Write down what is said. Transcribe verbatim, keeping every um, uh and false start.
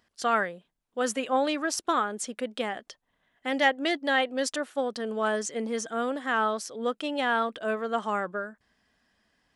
"Sorry," was the only response he could get. And at midnight Mister Fulton was in his own house looking out over the harbor.